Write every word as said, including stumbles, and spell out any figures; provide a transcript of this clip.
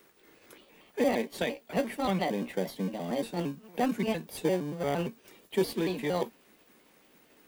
Yeah, so I hope you find that interesting, guys, and don't forget to um, just leave your